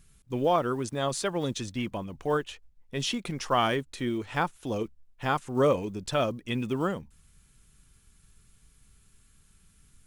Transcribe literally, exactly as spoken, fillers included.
The water was now several inches deep on the porch, and she contrived to half float, half row the tub into the room.